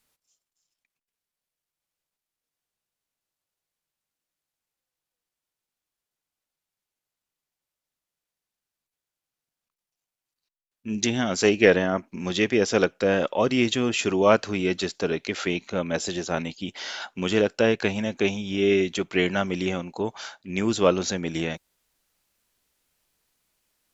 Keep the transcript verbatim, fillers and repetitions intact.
जी हाँ, सही कह रहे हैं आप। मुझे भी ऐसा लगता है, और ये जो शुरुआत हुई है जिस तरह के फेक मैसेजेस आने की, मुझे लगता है कहीं ना कहीं ये जो प्रेरणा मिली है उनको न्यूज़ वालों से मिली है।